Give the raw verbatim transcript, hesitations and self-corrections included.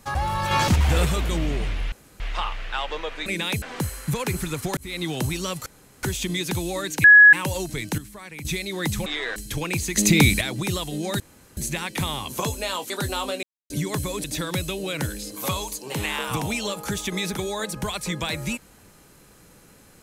The Hook Award. Pop Album of the twenty-ninth. Voting for the fourth annual We Love Christian Music Awards is now open through Friday, January twentieth, twenty sixteen at we love awards dot com. Vote now. Favorite nominee. Your vote determine the winners. Vote now. The We Love Christian Music Awards brought to you by the